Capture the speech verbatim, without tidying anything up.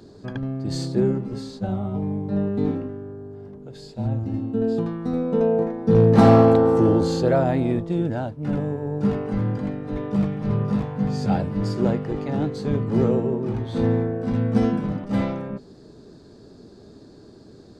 Disturb the sound of silence. Fools, said I, you do not know. Silence like a cancer grows.